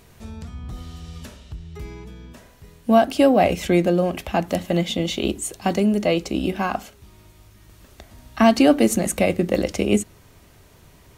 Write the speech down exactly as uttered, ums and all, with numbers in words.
Work your way through the Launchpad definition sheets, adding the data you have. Add your business capabilities